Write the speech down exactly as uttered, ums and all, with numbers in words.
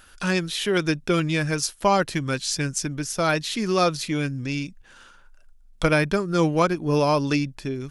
I am sure that Doña has far too much sense, and besides, she loves you and me. But I don't know what it will all lead to.